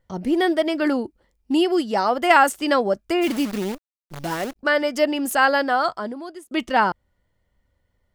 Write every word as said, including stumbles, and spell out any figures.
ಅಭಿನಂದನೆಗಳು! ನೀವು ಯಾವ್ದೇ ಆಸ್ತಿನ ಒತ್ತೆ ಇಡ್ದಿದ್ರೂ ಬ್ಯಾಂಕ್ ಮ್ಯಾನೇಜರ್ ನಿಮ್ ಸಾಲನ ಅನುಮೋದಿಸ್ಬಿಟ್ರಾ?!